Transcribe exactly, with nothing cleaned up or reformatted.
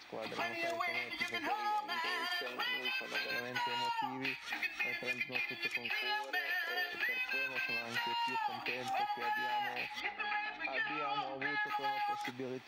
squadra non sono veramente emotivi e prendono tutto con cuore, e per quello sono anche più contento che abbiamo, abbiamo avuto quella possibilità.